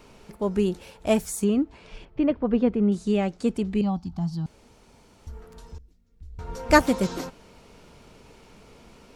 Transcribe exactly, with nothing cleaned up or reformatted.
εκπομπή ΕΦΣΥΝ, την εκπομπή για την υγεία και την ποιότητα ζωής. Κάθε Τετάρτη.